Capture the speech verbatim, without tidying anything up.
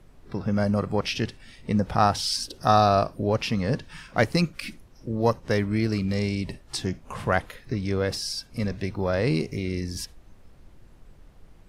people who may not have watched it in the past are watching it. I think what they really need to crack the U S in a big way is